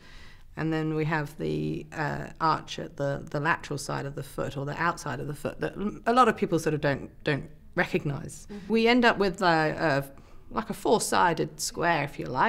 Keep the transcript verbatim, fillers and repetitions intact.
And then we have the uh, arch at the, the lateral side of the foot, or the outside of the foot, that a lot of people sort of don't, don't recognise. Mm-hmm. We end up with a, a, like a four-sided square, if you like.